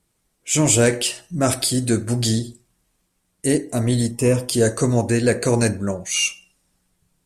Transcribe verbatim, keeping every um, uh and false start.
Jean-Jacques, marquis de Bougy, est un militaire qui a commandé la Cornette blanche.